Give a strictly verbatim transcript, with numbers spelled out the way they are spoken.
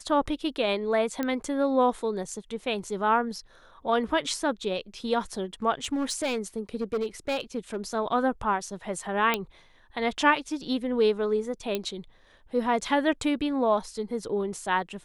topic again led him into the lawfulness of defensive arms, on which subject he uttered much more sense than could have been expected from some other parts of his harangue, and attracted even Waverley's attention, who had hitherto been lost in his own sad reflections.